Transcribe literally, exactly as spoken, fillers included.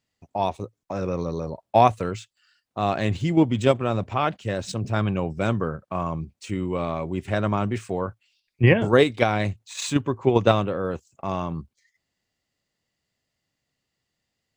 author, authors. Uh, and he will be jumping on the podcast sometime in November. Um, to uh, we've had him on before. Yeah, great guy, super cool, down to earth. Um,